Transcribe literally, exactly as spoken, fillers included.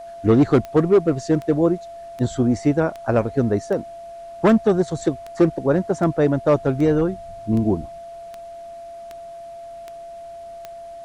Lo dijo el propio presidente Boric en su visita a la región de Aysén. ¿Cuántos de esos ciento cuarenta se han pavimentado hasta el día de hoy? Ninguno.